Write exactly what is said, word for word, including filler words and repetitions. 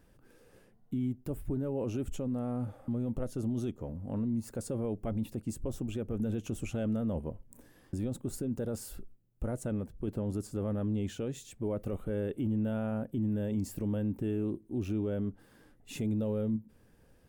I to wpłynęło ożywczo na moją pracę z muzyką. On mi skasował pamięć w taki sposób, że ja pewne rzeczy usłyszałem na nowo. W związku z tym teraz praca nad płytą Zdecydowana Mniejszość była trochę inna, inne instrumenty użyłem, sięgnąłem.